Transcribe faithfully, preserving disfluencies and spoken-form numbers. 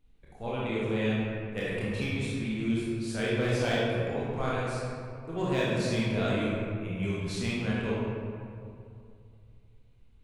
quality of land, that it continues to be used side by side for both products, it will have the same value and yield the same rental